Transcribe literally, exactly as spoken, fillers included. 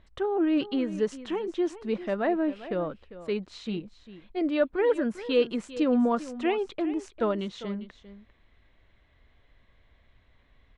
"Story is the strangest we have ever heard," said she, "and your presence here is still more strange and astonishing."